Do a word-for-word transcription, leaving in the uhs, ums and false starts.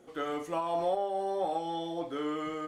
flamande.